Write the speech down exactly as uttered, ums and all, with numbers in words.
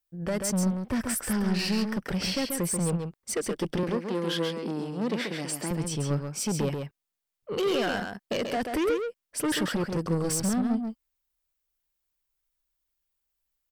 Дать так стало жалко прощаться с ним. Все-таки привыкли уже, и мы решили оставить его себе. «Мия, это ты?» Слышу хриплый голос мамы.